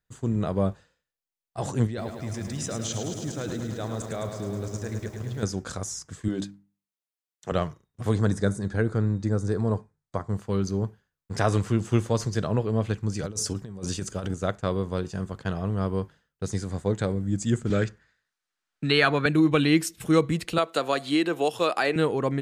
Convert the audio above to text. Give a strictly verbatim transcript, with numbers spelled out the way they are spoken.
gefunden, aber auch irgendwie auch diese Dies an Shows, die es halt irgendwie damals gab, so, das ist ja irgendwie auch nicht mehr so krass gefühlt. Oder, obwohl ich meine, diese ganzen Impericon-Dinger sind ja immer noch backenvoll so. Und klar, so ein Full, Full Force funktioniert auch noch immer, vielleicht muss ich alles zurücknehmen, was ich jetzt gerade gesagt habe, weil ich einfach keine Ahnung habe, das nicht so verfolgt habe, wie jetzt ihr vielleicht. Nee, aber wenn du überlegst, früher Beat Club, da war jede Woche eine oder